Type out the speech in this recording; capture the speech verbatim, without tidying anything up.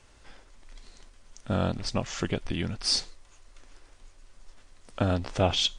And let's not forget the units. And that